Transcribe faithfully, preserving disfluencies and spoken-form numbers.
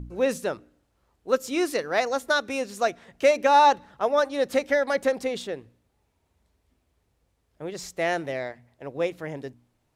wisdom. Let's use it, right? Let's not be just like, okay, God, I want you to take care of my temptation. And we just stand there and wait for him to